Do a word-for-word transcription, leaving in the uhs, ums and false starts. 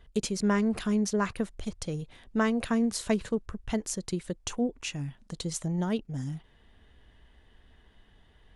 It is mankind's lack of pity, mankind's fatal propensity for torture that is the nightmare.